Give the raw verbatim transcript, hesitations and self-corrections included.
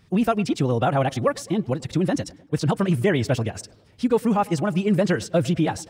We thought we'd teach you a little about how it actually works and what it took to invent it, with some help from a very special guest. Hugo Fruhoff is one of the inventors of G P S,